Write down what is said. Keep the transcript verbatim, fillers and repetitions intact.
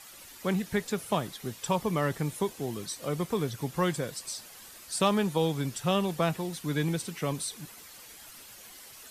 when he picked a fight with top American footballers over political protests. Some involved internal battles within Mister Trump's